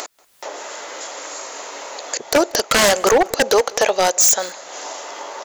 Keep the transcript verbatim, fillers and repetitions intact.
кто такая группа доктор ватсон